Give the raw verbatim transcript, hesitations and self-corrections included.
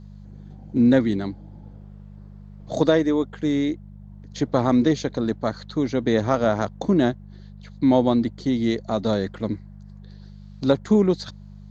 نه وینم. خدای دې وکړي چې په همدې شکل د پښتو ژبې هغه حقونه چې په ما باندې کېږي ادا یې کړم. له ټولو څخه